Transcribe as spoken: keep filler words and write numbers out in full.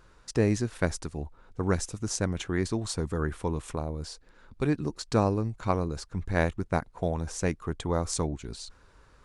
Days of festival, the rest of the cemetery is also very full of flowers, but it looks dull and colourless compared with that corner sacred to our soldiers.